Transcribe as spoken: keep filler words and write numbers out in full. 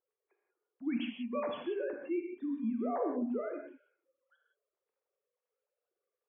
Which bus should I take to Iran, right?